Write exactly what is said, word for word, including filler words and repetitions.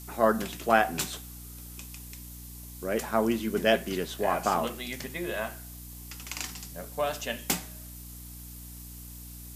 hardness flattens. Right? How easy would that be to swap Absolutely, out? Absolutely, you could do that. No question.